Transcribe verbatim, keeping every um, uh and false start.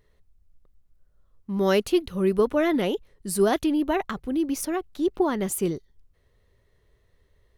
মই ঠিক ধৰিব পৰা নাই যোৱা তিনিবাৰ আপুনি বিচৰা কি পোৱা নাছিল।